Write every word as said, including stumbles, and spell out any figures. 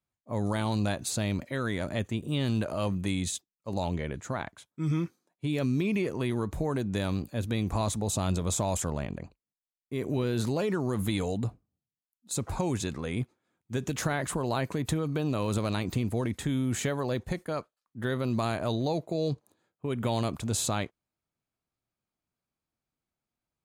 around that same area at the end of these elongated tracks. Mm-hmm. He immediately reported them as being possible signs of a saucer landing. It was later revealed, supposedly, that the tracks were likely to have been those of a nineteen forty-two Chevrolet pickup driven by a local who had gone up to the site.